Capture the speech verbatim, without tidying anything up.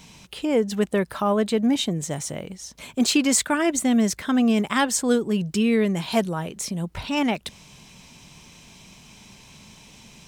kids with their college admissions essays. And she describes them as coming in absolutely deer in the headlights, you know, panicked.